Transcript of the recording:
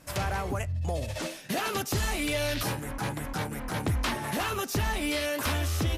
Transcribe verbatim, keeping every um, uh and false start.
but I want it more. I'm a giant. I'm a giant.